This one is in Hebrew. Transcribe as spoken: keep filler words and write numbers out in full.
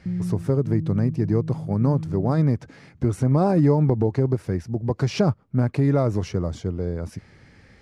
סופרת ועיתונאית ידיעות אחרונות וויינט, פרסמה היום בבוקר בפייסבוק בקשה מהקהילה הזו שלה, של הסיפור.